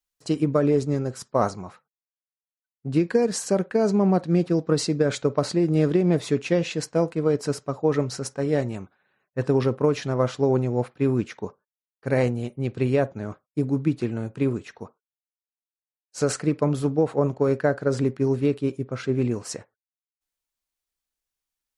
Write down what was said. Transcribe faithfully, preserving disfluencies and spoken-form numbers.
и болезненных спазмов. Дикарь с сарказмом отметил про себя, что последнее время все чаще сталкивается с похожим состоянием. Это уже прочно вошло у него в привычку. Крайне неприятную и губительную привычку. Со скрипом зубов он кое-как разлепил веки и пошевелился.